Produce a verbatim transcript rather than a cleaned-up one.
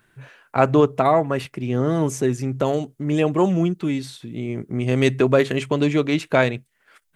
adotar umas crianças, então me lembrou muito isso e me remeteu bastante quando eu joguei Skyrim.